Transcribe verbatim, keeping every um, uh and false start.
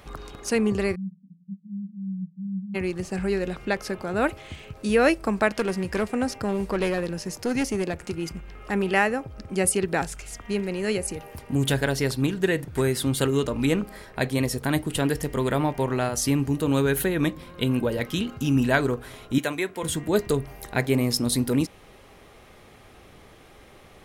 Soy Mildred y Desarrollo de la Flaxo Ecuador y hoy comparto los micrófonos con un colega de los estudios y del activismo. A mi lado, Yaciel Vázquez. Bienvenido, Yaciel. Muchas gracias, Mildred. Pues un saludo también a quienes están escuchando este programa por la cien punto nueve F M en Guayaquil y Milagro. Y también, por supuesto, a quienes nos sintonizan